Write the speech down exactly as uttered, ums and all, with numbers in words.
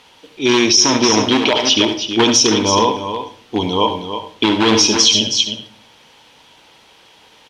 est scindé en deux quartiers, Wenzel Nord au nord et Wenzel Sud